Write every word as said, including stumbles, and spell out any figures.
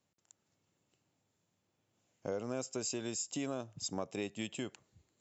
эрнесто селестино смотреть ютуб